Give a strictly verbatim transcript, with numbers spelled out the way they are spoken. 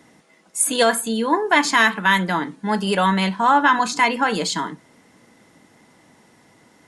سیاسیون و شهروندان، مدیرعاملها و مشتریهایشان